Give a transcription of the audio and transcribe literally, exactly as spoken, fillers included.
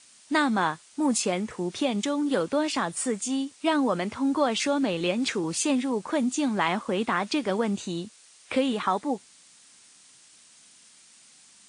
那么，目前图片中有多少刺激让我们通过说美联储陷入困境来回答这个问题？可以毫不